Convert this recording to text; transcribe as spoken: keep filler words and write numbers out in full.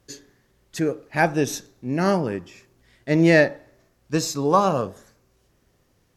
to have this knowledge, and yet this love